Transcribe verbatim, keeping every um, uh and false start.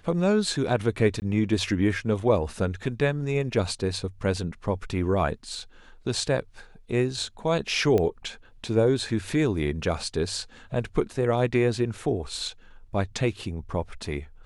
From those who advocate a new distribution of wealth and condemn the injustice of present property rights, the step is quite short to those who feel the injustice and put their ideas in force by taking property